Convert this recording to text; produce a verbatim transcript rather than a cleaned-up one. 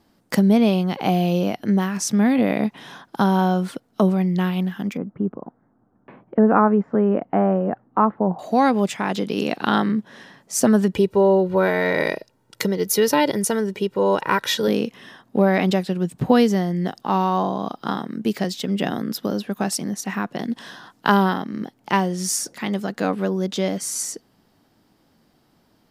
committing a mass murder of over nine hundred people. It was obviously a awful, horrible tragedy. Um, some of the people were committed suicide, and some of the people actually were injected with poison, all um, because Jim Jones was requesting this to happen um, as kind of like a religious